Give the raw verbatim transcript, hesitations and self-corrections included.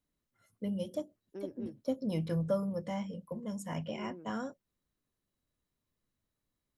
Linh nghĩ chắc chắc, ừ, ừ. chắc nhiều trường tư người ta hiện cũng đang xài cái app ừ. đó.